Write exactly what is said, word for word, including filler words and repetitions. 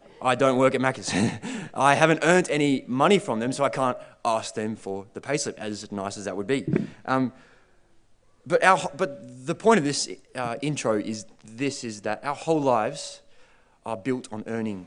I don't work at Macca's. I haven't earned any money from them, so I can't ask them for the payslip, as nice as that would be. Um, but, our, but the point of this uh, intro is this, is that our whole lives are built on earning